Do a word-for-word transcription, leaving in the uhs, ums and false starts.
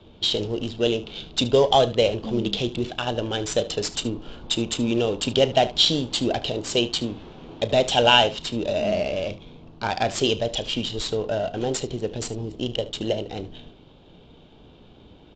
who is willing to go out there and communicate with other mindsetters to to to you know to get that key to, I can say, to a better life, to uh, I'd say a better future. So uh, a mindset is a person who is eager to learn and